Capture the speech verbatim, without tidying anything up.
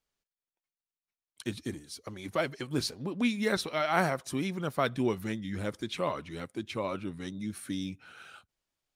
It, it is. I mean, if I if, listen, we, we yes, I, I have to. Even if I do a venue, you have to charge. You have to charge a venue fee.